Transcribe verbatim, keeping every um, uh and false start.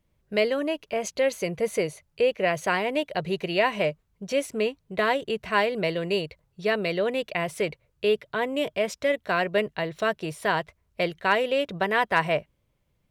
Malonic ester synthesis एक रासायनिक अभिक्रिया है जिसमें डायईथाइल मेलोनेट या मेलोनिक एसिड एक अन्य एस्टर कार्बन अल्फ़ा के साथ एल्काइलेट बनाता है।